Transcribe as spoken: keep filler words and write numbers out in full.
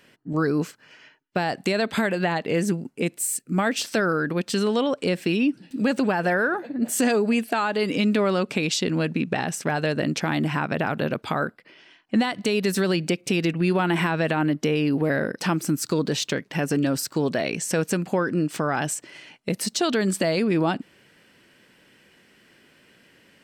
roof. But the other part of that is it's March third, which is a little iffy with weather. And so we thought an indoor location would be best rather than trying to have it out at a park. And that date is really dictated. We want to have it on a day where Thompson School District has a no school day. So it's important for us. It's a Children's Day. We want